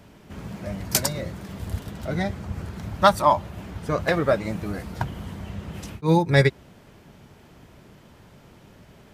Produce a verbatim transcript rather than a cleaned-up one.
Then you're putting it. Okay? That's all. So everybody can do it. Two, maybe